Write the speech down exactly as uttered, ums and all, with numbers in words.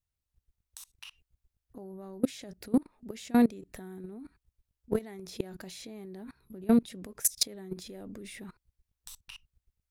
Obubaho bushatu bw'eshonda itaano bw'erangi ya kashenda buri omu kibokisi ky'erangi ya bujwa.